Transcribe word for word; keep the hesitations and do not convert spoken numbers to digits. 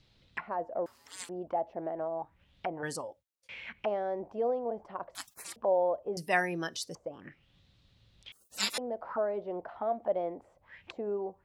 has a really detrimental end result. And dealing with toxic people is very much the same. Having the courage and confidence to